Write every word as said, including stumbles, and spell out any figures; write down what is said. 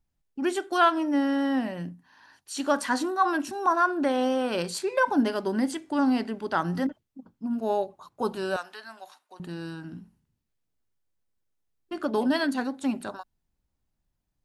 우리 집 고양이는 지가 자신감은 충만한데 실력은 내가 너네 집 고양이 애들보다 안 되는 거 같거든. 안 되는 거 같거든. 그러니까 너네는 자격증 있잖아.